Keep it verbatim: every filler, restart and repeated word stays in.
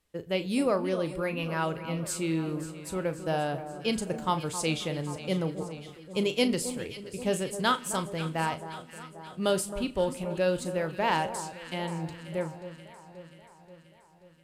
that you are really bringing out into sort of the into the conversation in, in the in the industry, because it's not something that most people can go to their vet and they're